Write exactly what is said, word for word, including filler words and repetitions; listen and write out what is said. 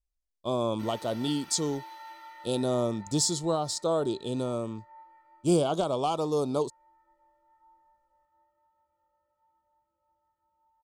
um, like I need to. And um, this is where I started. And um, yeah, I got a lot of little notes.